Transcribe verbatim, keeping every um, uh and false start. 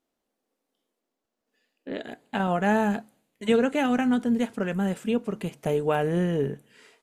Eh, Ahora, yo creo que ahora no tendrías problema de frío porque está igual.